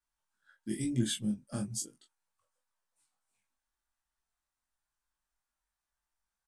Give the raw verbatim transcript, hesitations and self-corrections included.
The Englishman answered,